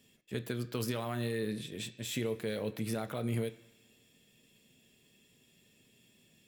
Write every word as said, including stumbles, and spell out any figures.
že to vzdelávanie je široké od tých základných ved.